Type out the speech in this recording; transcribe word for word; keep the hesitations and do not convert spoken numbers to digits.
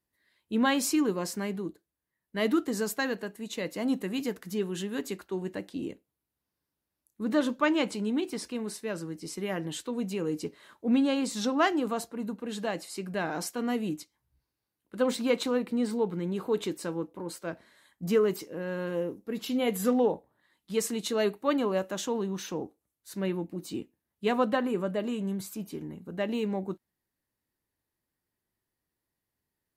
И мои силы вас найдут. Найдут и заставят отвечать. Они-то видят, где вы живете, кто вы такие. Вы даже понятия не имеете, с кем вы связываетесь реально, что вы делаете. У меня есть желание вас предупреждать всегда, остановить. Потому что я человек незлобный, не хочется вот просто делать, э, причинять зло, если человек понял и отошел и ушел с моего пути. Я водолей, водолей не мстительный. Водолеи могут